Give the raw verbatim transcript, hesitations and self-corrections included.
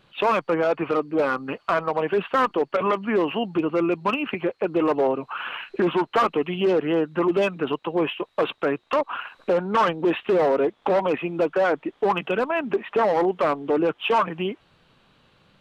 sono impegnati fra due anni, hanno manifestato per l'avvio subito delle bonifiche e del lavoro. Il risultato di ieri è deludente sotto questo aspetto e noi in queste ore, come sindacati unitariamente, stiamo valutando le azioni di